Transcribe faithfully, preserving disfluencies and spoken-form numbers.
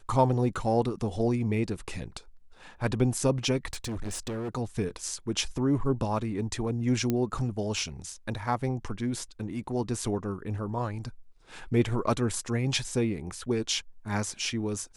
commonly called the Holy Maid of Kent, had been subject to hysterical fits which threw her body into unusual convulsions, and having produced an equal disorder in her mind, made her utter strange sayings which, as she was